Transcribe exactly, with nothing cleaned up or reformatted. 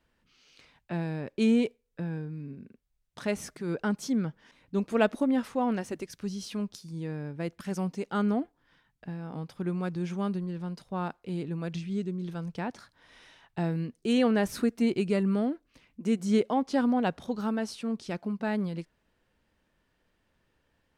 euh, et euh, presque intime. Donc pour la première fois, on a cette exposition qui euh, va être présentée un an, euh, entre le mois de juin deux mille vingt-trois et le mois de juillet deux mille vingt-quatre. Euh, et on a souhaité également dédier entièrement la programmation qui accompagne les